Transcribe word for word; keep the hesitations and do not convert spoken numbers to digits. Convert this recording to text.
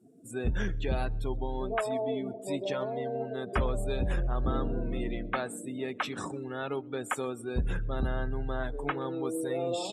که حتی با آنتی بیوتیک هم میمونه تازه. هممون میریم بس یکی خونه رو بسازه. من هنو محکومم واسه این